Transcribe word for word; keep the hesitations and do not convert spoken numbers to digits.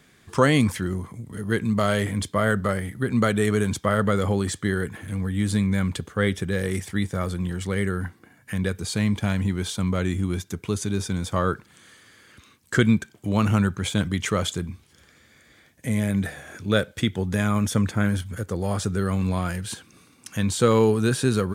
praying through, written by, inspired by, written by David, inspired by the Holy Spirit, and we're using them to pray today, three thousand years later. And at the same time, he was somebody who was duplicitous in his heart, couldn't one hundred percent be trusted, and let people down sometimes at the loss of their own lives. And so this is a